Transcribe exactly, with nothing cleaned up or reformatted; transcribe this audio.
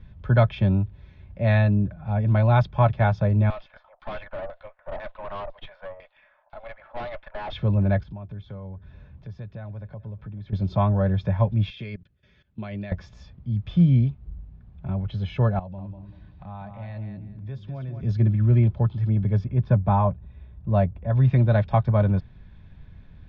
production. And uh, in my last podcast, I announced this new project that I have going on, which is a, I'm going to be flying up to Nashville in the next month or so to sit down with a couple of producers and songwriters to help me shape my next E P, uh, which is a short album. Uh, and this one is, is going to be really important to me because it's about like everything that I've talked about in this